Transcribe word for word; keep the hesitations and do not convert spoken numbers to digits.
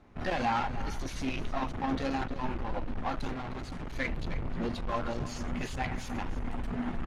Dela is the seat of Montella-Bongo Autonomous Prefecture, which borders Kisangstan.